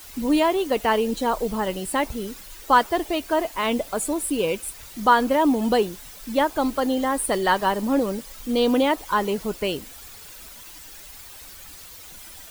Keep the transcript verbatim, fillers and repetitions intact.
भुयारी गटारींच्या उभारणीसाठी Phatarphekar and associates, Bandra, Mumbai या कंपनीला सल्लागार म्हणून नेमण्यात आले होते.